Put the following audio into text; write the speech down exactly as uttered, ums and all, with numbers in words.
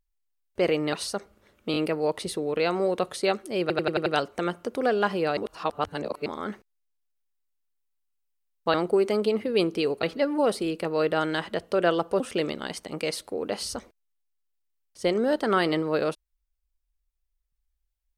perinnössä, minkä vuoksi suuria muutoksia ei välttämättä tule lähiaikoina jokimaan. On kuitenkin hyvin tiukka vuosi-ikä voidaan nähdä todella musliminaisten keskuudessa. Sen myötä nainen voi